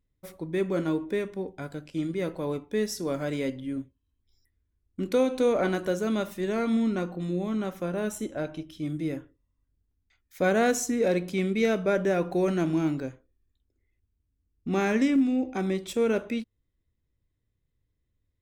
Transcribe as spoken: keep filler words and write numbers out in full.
kubebwa na upepo akakimbia kwa wepesi wa hali ya juu. Mtoto anatazama filamu na kumuona farasi akikimbia. Farasi alikimbia baada ya kuona mwanga. Mwalimu amechora picha